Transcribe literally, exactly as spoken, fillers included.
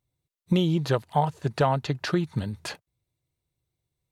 Needs of orthodontic treatment.